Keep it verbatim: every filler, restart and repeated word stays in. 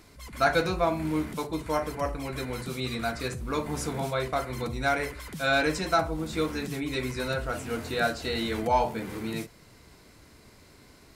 Dacă tot v-am făcut foarte, foarte multe mulțumiri în acest vlog, o să vă mai fac în continuare. Recent am făcut și optzeci de mii de vizionări, fraților, ceea ce e wow pentru mine.